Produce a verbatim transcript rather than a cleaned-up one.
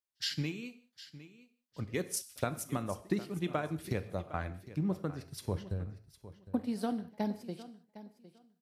Schnee, Schnee. Und jetzt pflanzt man noch dich und die beiden Pferde da rein. Wie muss man sich das vorstellen? Und die Sonne, ganz wichtig.